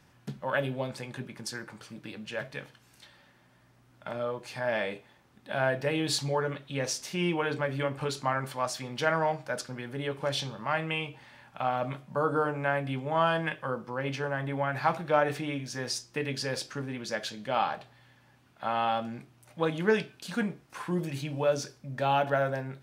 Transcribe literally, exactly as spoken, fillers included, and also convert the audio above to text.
or any one thing could be considered completely objective. Okay. Uh, Deus Mortem E S T, what is my view on postmodern philosophy in general? That's going to be a video question, remind me. Um, Burger ninety-one, or Brager ninety-one, how could God, if he exists, did exist, prove that he was actually God? Um, well, you really, he couldn't prove that he was God rather than